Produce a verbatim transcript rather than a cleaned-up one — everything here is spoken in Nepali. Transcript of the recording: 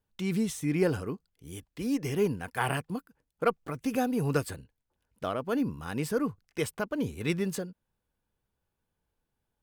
टिभी सिरियलहरू यति धेरै नकारात्मक र प्रतिगामी हुँदछन् तर पनि मानिसहरू त्यस्ता पनि हेरिदिन्छन्।